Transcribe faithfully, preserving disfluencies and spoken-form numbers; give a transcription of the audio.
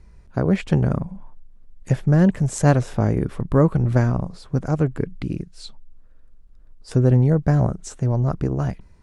I wish to know if man can satisfy you for broken vows with other good deeds, so that in your balance they will not be light.